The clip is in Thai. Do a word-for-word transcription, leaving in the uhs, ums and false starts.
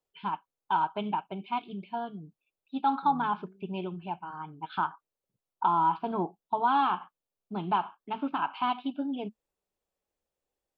หัดเอ่อเป็นแบบเป็นแพทย์อินเทิร์นที่ต้องเข้ามาฝึกจริงในโรงพยาบาลนะคะเอ่อสนุกเพราะว่าเหมือนแบบนักศึกษาแพทย์ที่เพิ่งเรียน